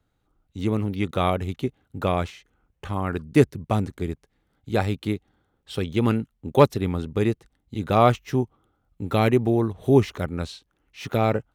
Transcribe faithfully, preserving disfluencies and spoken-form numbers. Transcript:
یمن ہُند یہِ گاڈ ہیکہِ گاش ٹھانڈ دِتھ بند کٔرِتھ یا ہیکہِ سۅ یمن گۅژرِ منز بٔرِتھ۔ یہِ گاش چھُ گاڈِ بول ہوش کرنس، شِکار